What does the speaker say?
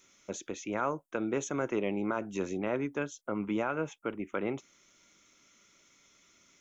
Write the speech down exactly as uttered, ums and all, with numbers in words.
especial també s'emeteren imatges inèdites enviades per diferents